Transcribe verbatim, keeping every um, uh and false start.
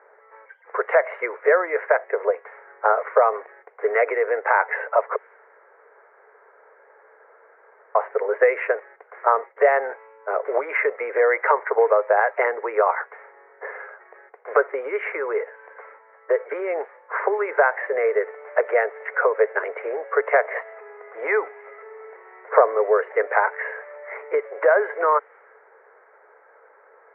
protects you very effectively uh, from the negative impacts of hospitalization, um, then uh, we should be very comfortable about that, and we are. But the issue is that being fully vaccinated against COVID nineteen protects you from the worst impacts. It does not